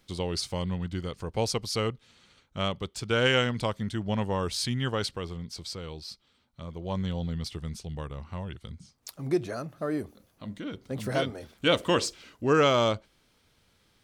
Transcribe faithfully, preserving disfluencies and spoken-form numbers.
which is always fun when we do that for a Pulse episode. Uh, but today I am talking to one of our senior vice presidents of sales, uh, the one, the only Mister Vince Lombardo. How are you, Vince? I'm good, John. How are you? I'm good. Thanks I'm for good. having me. Yeah, of course. We're uh,